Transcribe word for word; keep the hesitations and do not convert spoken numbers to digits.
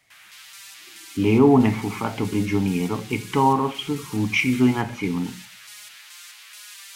Leone fu fatto prigioniero e Toros fu ucciso in azione.